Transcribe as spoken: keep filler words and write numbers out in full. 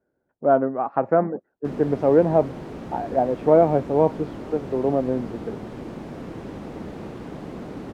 يعني حرفيًا يمكن مسويينها ب يعني شوية وهيسووها بروس ويلس ورومان رينز وكده.